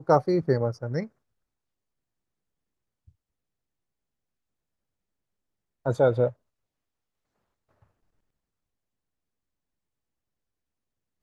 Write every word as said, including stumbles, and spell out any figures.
काफी फेमस है नहीं? अच्छा अच्छा।